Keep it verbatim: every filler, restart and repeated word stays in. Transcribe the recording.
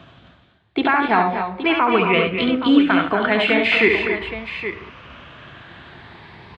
第八条，立法委员应依法公开宣示。